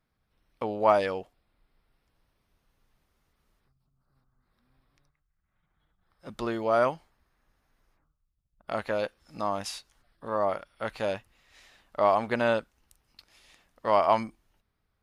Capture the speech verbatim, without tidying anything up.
A whale. A blue whale. Okay, nice. Right, okay. Alright, I'm gonna. Right, I'm